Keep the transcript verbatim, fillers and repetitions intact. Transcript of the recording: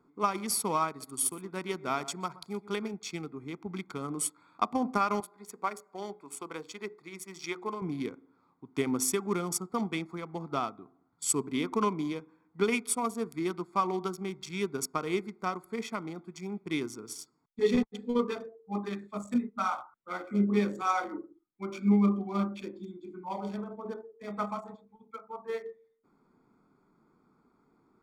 Laís Soares, do Solidariedade, e Marquinho Clementino, do Republicanos, apontaram os principais pontos sobre as diretrizes de economia. O tema segurança também foi abordado. Sobre economia, Gleidson Azevedo falou das medidas para evitar o fechamento de empresas. Se a gente puder, poder facilitar para que o empresário continue atuante aqui em Divinópolis, a gente vai poder tentar fazer de tudo para poder